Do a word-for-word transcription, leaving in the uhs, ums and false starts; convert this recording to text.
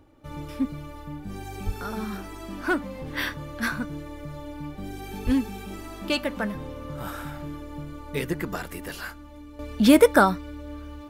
Cake cut பண்ணு. எதுக்கு பாரதி இதெல்லாம்? எதுக்கா?